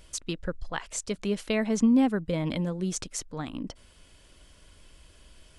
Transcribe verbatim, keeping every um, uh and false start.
be perplexed if the affair has never been in the least explained.